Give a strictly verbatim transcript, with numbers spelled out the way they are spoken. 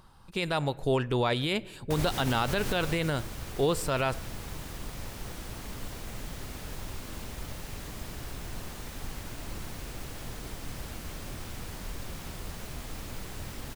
दा मखौल डोआइयै उं'दा अनादर करदे न, ओह् सरा